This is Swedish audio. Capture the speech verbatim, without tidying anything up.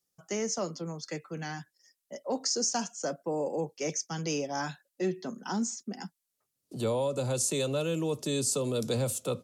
Det är sånt som de ska kunna också satsa på och expandera utomlands med. Ja, det här senare låter ju som behäftat